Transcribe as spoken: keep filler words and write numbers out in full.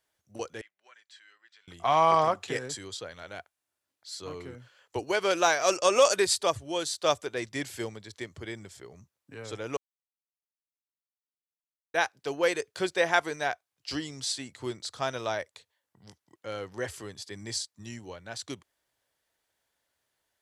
what they wanted to originally. Ah, okay. Get to or something like that. So, okay. But whether like a, a lot of this stuff was stuff that they did film and just didn't put in the film. Yeah. So they're lo- that the way that because they're having that dream sequence kind of like uh, referenced in this new one. That's good.